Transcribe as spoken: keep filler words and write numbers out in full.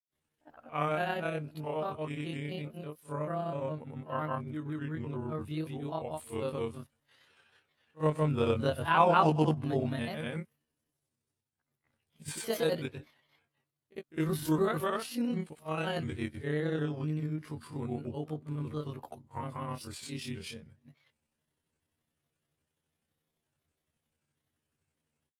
I'm talking from um, review of uh, from, from the, the album, man. He said it was refreshing to find a fairly neutral and open political conversation.